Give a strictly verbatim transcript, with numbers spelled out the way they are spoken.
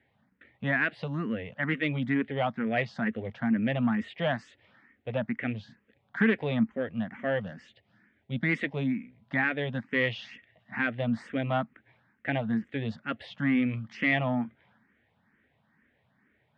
Yeah, absolutely. Everything we do throughout their life cycle, we're trying to minimize stress, but that becomes critically important at harvest. We basically gather the fish, have them swim up kind of the, through this upstream channel,